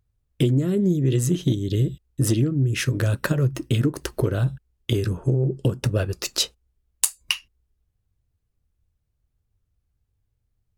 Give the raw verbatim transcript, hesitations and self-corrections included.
Enyanya ibiri zihiire ziri omu maisho ga karoti erikutukura eriho otubabi tukye.